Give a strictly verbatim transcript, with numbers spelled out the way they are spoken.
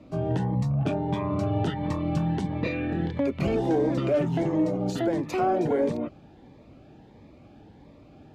The people that you spend time with